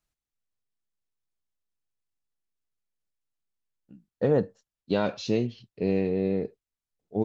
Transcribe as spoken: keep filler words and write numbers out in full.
Evet ya şey e, o